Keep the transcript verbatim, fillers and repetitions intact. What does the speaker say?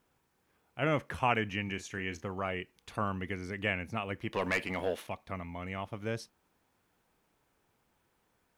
I don't know if cottage industry is the right term because, again, it's not like people are making a whole fuck ton of money off of this.